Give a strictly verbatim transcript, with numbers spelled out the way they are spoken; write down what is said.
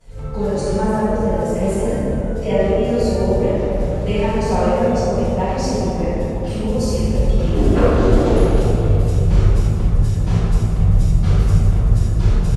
Con los demás datos de nuestra escena, te ha definido su obra. Déjanos saber en los comentarios y recuerda, como siempre.